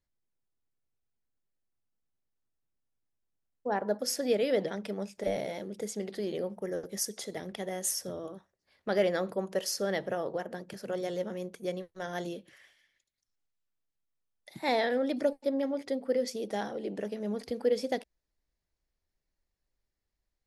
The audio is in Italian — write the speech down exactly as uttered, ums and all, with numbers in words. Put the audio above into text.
Guarda, posso dire, io vedo anche molte, molte similitudini con quello che succede anche adesso, magari non con persone, però guarda anche solo gli allevamenti di animali. È un libro che mi ha molto incuriosita, un libro che mi ha molto incuriosita.